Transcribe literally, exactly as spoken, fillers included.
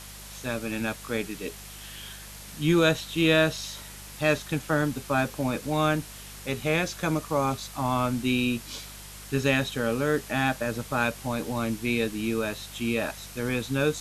seven and upgraded it. U S G S has confirmed the five point one. It has come across on the Disaster Alert app as a five point one via the U S G S. There is no